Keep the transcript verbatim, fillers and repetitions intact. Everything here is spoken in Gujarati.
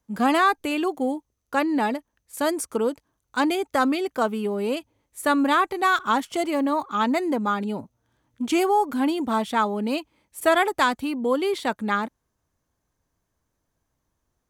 ઘણા તેલુગુ, કન્નડ, સંસ્કૃત અને તમિલ કવિઓએ સમ્રાટના આશ્ચર્યનો આનંદ માણ્યો, જેઓ ઘણી ભાષાઓને સરળતાથી બોલી શકનાર.